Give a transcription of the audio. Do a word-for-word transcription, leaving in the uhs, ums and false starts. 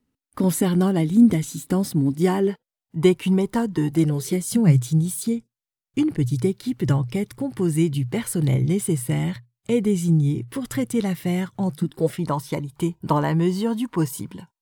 Concernant la ligne d'assistance mondiale, dès qu'une méthode de dénonciation est initiée, une petite équipe d'enquête composée du personnel nécessaire est désignée pour traiter l'affaire en toute confidentialité dans la mesure du possible.